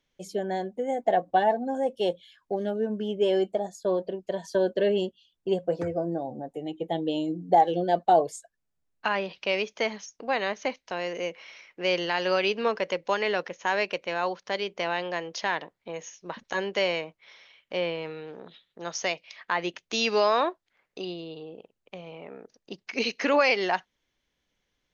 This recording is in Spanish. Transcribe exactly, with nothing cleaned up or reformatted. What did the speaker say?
Impresionante de atraparnos, de que uno ve un video y tras otro y tras otro y, y después yo digo, no, uno tiene que también darle una pausa. Ay, es que, viste, es- bueno, es esto, eh, de- del algoritmo que te pone lo que sabe que te va a gustar y te va a enganchar. Es bastante, em, no sé, adictivo y, em, y, y cruel